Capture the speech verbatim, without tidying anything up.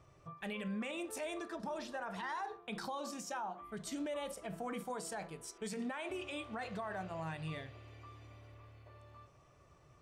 I need to maintain the composure that I've had and close this out for two minutes and forty-four seconds. There's a ninety-eight right guard on the line here.